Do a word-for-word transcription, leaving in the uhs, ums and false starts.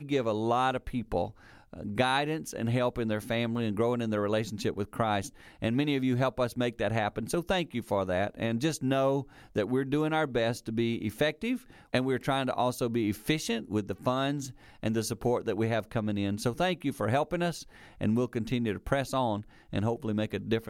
give a lot of people uh, guidance and help in their family and growing in their relationship with Christ. And many of you help us make that happen. So thank you for that. And just know that we're doing our best to be effective, and we're trying to also be efficient with the funds and the support that we have coming in. So thank you for helping us, and we'll continue to press on and hopefully make a difference